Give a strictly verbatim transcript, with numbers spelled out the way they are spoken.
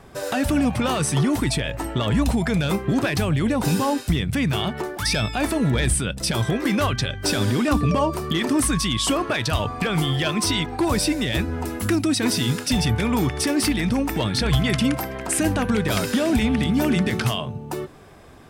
iPhone 六 Plus 优惠券，老用户更能五百兆流量红包免费拿。抢 iPhone 五 S， 抢红米 Note， 抢流量红包，联通四 G 双百兆，让你洋气过新年。更多详情，敬请登录江西联通网上营业厅，三 w 点幺零零幺零点 com。